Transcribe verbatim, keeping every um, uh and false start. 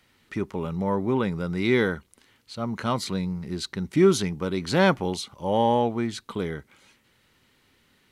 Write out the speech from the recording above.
pupil and more willing than the ear. Some counseling is confusing, but examples always clear.